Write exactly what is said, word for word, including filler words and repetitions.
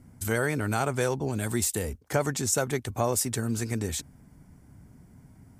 Variant are not available in every state. Coverage is subject to policy terms and conditions.